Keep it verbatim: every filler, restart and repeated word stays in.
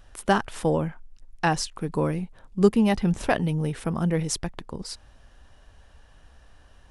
"What's that for?" asked Grigori, looking at him threateningly from under his spectacles.